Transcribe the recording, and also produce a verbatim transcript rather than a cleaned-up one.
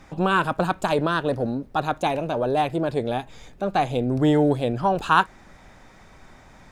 มากครับประทับใจมากเลยผมประทับใจตั้งแต่วันแรกที่มาถึงแล้วตั้งแต่เห็นวิวเห็นห้องพัก